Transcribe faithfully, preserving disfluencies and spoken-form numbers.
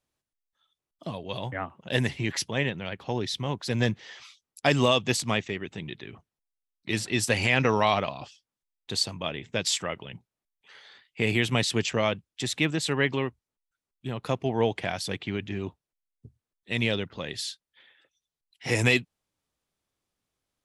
Oh, well, yeah. And then you explain it and they're like, holy smokes. And then I love, this is my favorite thing to do is, is to hand a rod off to somebody that's struggling. Hey, here's my switch rod. Just give this a regular, you know, couple roll casts like you would do any other place. And they,